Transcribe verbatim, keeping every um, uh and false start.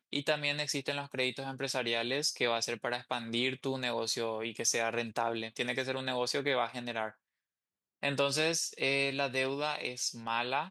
Y también existen los créditos empresariales que va a ser para expandir tu negocio y que sea rentable. Tiene que ser un negocio que va a generar. Entonces, eh, la deuda es mala